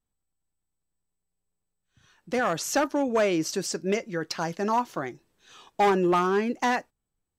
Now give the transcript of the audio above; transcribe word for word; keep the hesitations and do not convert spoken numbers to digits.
There are several ways to submit your tithe and offering. Online at